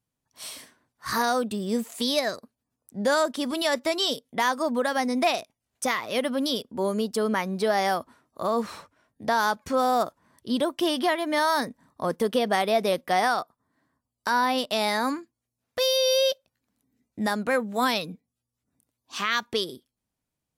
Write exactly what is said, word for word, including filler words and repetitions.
How do you feel? 너 기분이 어떠니? 라고 물어봤는데 자, 여러분이 몸이 좀 안 좋아요. 어후, 나 아파. 이렇게 얘기하려면 어떻게 말해야 될까요? I am B. Number one. Happy.